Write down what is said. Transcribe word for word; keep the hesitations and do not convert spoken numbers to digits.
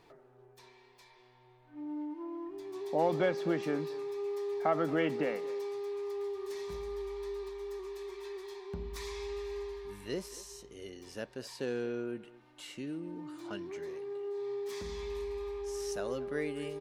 All best wishes. Have a great day. This is episode two hundred, celebrating